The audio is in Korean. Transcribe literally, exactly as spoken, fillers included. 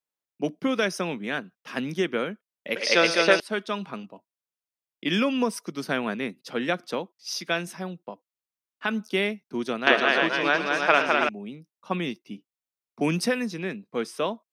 목표 달성을 위한 단계별 액션, 액션 설정 방법, 일론 머스크도 사용하는 전략적 시간 사용법, 함께 도전할 소중한 사람들이 모인 커뮤니티. 본 챌린지는 벌써